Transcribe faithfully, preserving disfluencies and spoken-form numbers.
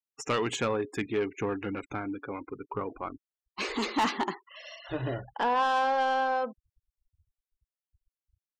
Start with Shelley to give Jordan enough time to come up with a crow pun. uh,